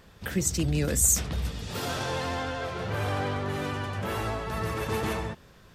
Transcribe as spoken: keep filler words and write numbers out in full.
Christy Mewis.